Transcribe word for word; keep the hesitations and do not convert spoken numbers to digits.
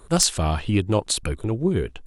Thus far he had not spoken a word.